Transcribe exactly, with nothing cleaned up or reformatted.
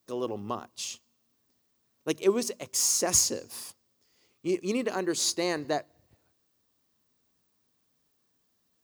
a little much. Like, it was excessive. You, you need to understand that